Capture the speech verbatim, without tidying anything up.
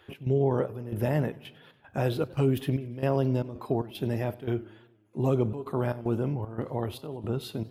more of an advantage as opposed to me mailing them a course and they have to lug a book around with them or, or a syllabus. And